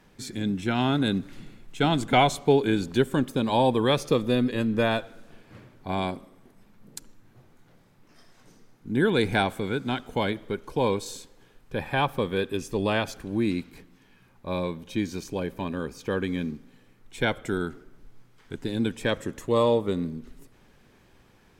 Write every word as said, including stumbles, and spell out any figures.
In John, and John's gospel is different than all the rest of them in that uh, nearly half of it, not quite, but close to half of it, is the last week of Jesus' life on earth, starting in chapter, at the end of chapter twelve and